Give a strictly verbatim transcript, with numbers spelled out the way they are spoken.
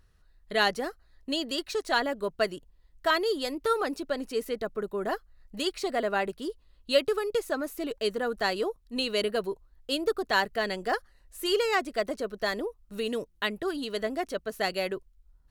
రాజా, నీ దీక్ష చాలా గొప్పది, కాని ఎంతో మంచి పని చేసేటప్పుడు కూడా, దీక్షగలవాడికి, ఎటువంటి సమస్యలు ఎదురవుతాయో, నీవెరుగవు, ఇందుకు తార్కాణంగా, శీలయాజి కథ చెబుతాను, విను అంటూ ఈ విధంగా చెప్పసాగాడు.